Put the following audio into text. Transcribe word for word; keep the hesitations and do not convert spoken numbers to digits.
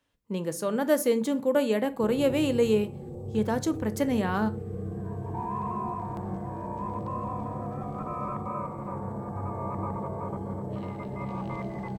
நீங்க சொன்னத செஞ்சும் கூட எடை குறையவே இல்லையே, ஏதாச்சும் பிரச்சனையா?